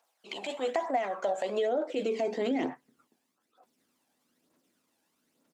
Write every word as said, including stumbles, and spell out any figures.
Những cái quy tắc nào cần phải nhớ khi đi khai thuế ạ? À?